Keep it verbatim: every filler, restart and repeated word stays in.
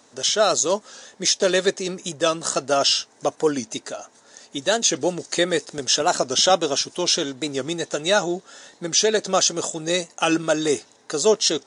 החדשה הזו משתלבת עם עידן חדש בפוליטיקה. עידן שבו מוקמת ממשלה חדשה בראשותו של בנימין נתניהו, ממשלת מה שמכונה על מלא, כזאת